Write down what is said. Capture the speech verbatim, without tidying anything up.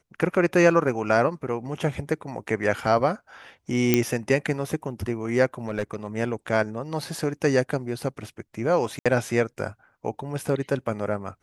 Creo que ahorita ya lo regularon, pero mucha gente como que viajaba y sentían que no se contribuía como a la economía local, ¿no? No sé si ahorita ya cambió esa perspectiva o si era cierta, o cómo está ahorita el panorama.